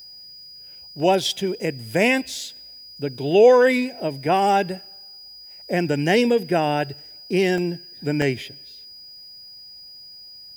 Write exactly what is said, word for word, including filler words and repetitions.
was to advance the glory of God and the name of God in the nations.